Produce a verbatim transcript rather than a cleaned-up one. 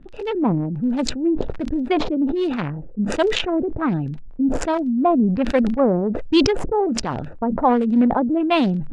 How can a man who has reached the position he has in so short a time, in so many different worlds, be disposed of by calling him an ugly name?